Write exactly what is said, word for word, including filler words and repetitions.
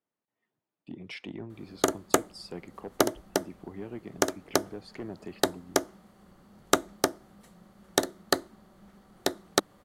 Die Entstehung dieses Konzepts sei gekoppelt an die vorherige Entwicklung der Scanner-Technologie.